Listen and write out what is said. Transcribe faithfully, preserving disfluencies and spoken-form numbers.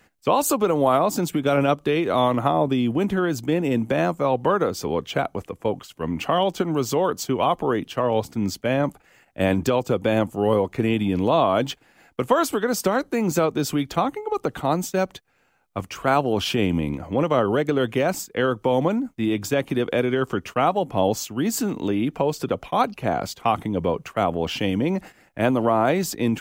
It's also been a while since we got an update on how the winter has been in Banff, Alberta, so we'll chat with the folks from Charlton Resorts who operate Charleston's Banff and Delta Banff Royal Canadian Lodge. But first, we're going to start things out this week talking about the concept of travel shaming. One of our regular guests, Eric Bowman, the executive editor for Travel Pulse, recently posted a podcast talking about travel shaming and the rise in